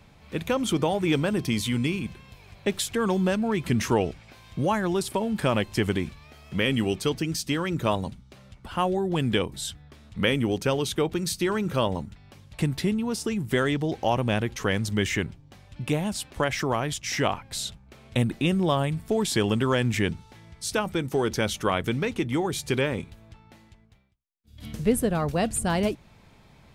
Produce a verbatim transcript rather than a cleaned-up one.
It comes with all the amenities you need: external memory control, wireless phone connectivity, manual tilting steering column, power windows, manual telescoping steering column, continuously variable automatic transmission, gas pressurized shocks, and inline four-cylinder engine. Stop in for a test drive and make it yours today. Visit our website at